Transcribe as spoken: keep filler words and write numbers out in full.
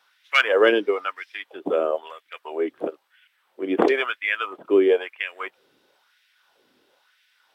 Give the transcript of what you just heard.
funny. I ran into a number of teachers um, the last couple of weeks, and when you see them at the end of the school year, they can't wait